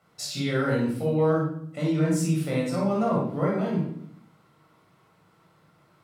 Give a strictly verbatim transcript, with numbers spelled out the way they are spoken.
last year, and for any U N C fans, oh, well, no, Roy Wynn